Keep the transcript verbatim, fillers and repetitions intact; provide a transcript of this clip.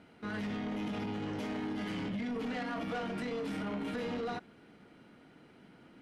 You never did something like